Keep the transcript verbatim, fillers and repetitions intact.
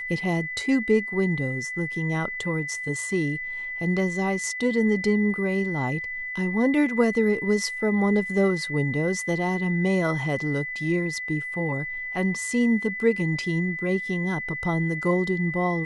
It had two big windows looking out towards the sea, and as I stood in the dim gray light, I wondered whether it was from one of those windows that Adam Mayle had looked years before and seen the brigantine breaking up upon the Golden Ball